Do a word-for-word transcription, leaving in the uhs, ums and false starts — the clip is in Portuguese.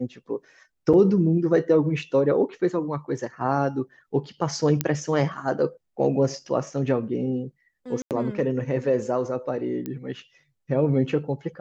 tipo, todo mundo vai ter alguma história, ou que fez alguma coisa errada, ou que passou a impressão errada com alguma situação de alguém, ou sei lá, não Uhum. querendo revezar os aparelhos, mas realmente é complicado.